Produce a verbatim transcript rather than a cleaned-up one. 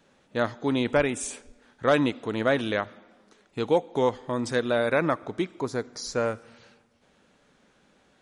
ja kuni päris rannikuni välja. Ja kokku on selle rännaku pikkuseks